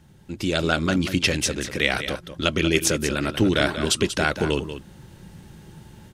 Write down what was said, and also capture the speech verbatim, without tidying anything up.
alla magnificenza del creato, la bellezza della natura, lo spettacolo